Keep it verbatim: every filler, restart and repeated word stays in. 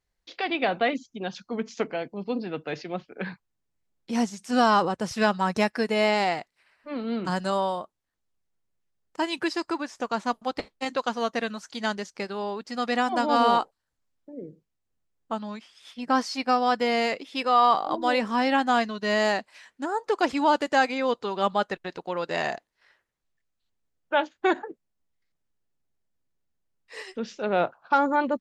光が大好きな植物とかご存知だったりします？いや、実は私は真逆で、うんうん。あの、多肉植物とかサボテンとか育てるの好きなんですけど、うちのベランほうほうほダが、う。うん。あの、東側で日があまりおお。入らないので、なんとか日を当ててあげようと頑張ってるところで。だそしたら、半々だ